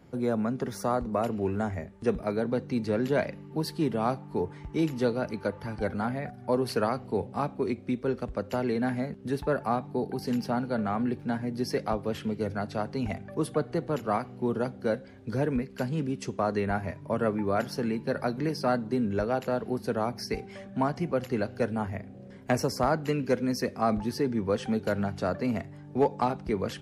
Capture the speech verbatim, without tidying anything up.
गया मंत्र सात बार बोलना है। जब अगरबत्ती जल जाए उसकी राख को एक जगह इकट्ठा करना है और उस राख को आपको एक पीपल का पत्ता लेना है जिस पर आपको उस इंसान का नाम लिखना है जिसे आप वश में करना चाहती हैं। उस पत्ते पर राख को रखकर घर में कहीं भी छुपा देना है और रविवार से लेकर अगले सात दिन लगातार उस राख से माथे पर तिलक करना है। ऐसा सात दिन करने से आप जिसे भी वश में करना चाहते हैं वो आपके वश